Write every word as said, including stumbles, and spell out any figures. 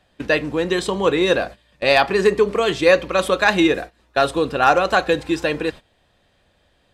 O técnico Anderson Moreira é, apresente um projeto para sua carreira. Caso contrário, o atacante que está emprestado